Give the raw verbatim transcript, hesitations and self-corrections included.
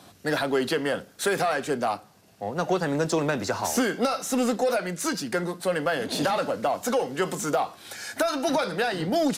那个韩国瑜见面了，所以他来劝他。哦，那郭台铭跟中联办比较好。是，那是不是郭台铭自己跟中联办有其他的管道？这个我们就不知道。但是不管怎么样，以目前